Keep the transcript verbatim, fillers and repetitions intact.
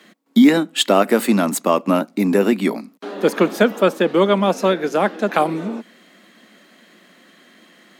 Ihr starker Finanzpartner in der Region. Das Konzept, was der Bürgermeister gesagt hat, kam